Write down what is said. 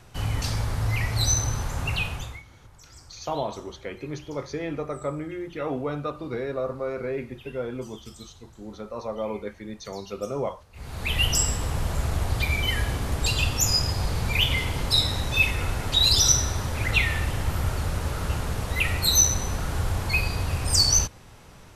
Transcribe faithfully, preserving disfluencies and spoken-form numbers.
Samasugust käitumist tuleks eeldada ka nüüd ja uuendatud eelarve reeglitega ellu kutsutud struktuurse tasakaalu definitsioon seda nõuab.